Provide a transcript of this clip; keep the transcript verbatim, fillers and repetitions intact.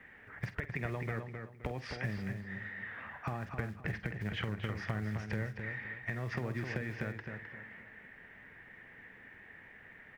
expecting a longer pause and uh, I've been expecting a shorter silence there. And also what you say is that